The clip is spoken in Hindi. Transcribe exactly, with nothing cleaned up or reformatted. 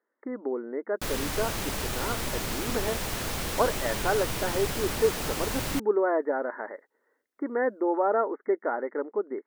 कि बोलने का तरीका इतना अजीब है और ऐसा लगता है कि उसे जबरदस्ती बुलवाया जा रहा है कि मैं दोबारा उसके कार्यक्रम को देख